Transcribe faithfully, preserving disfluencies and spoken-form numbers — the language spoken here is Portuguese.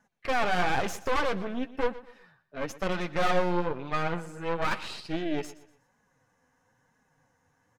Cara, a história é bonita, a história é legal, mas eu achei esse